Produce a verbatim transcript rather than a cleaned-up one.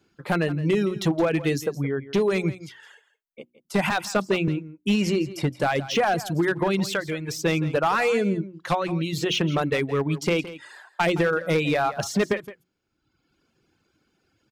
kind of new to what it is that we are doing, to have something easy to digest, we're going to start doing this thing that I am calling Musician Monday, where we take either a, uh, a snippet